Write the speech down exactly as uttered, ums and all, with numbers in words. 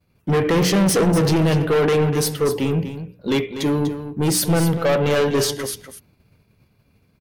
Mutations in the gene encoding this protein lead to Meesmann corneal dystrophy.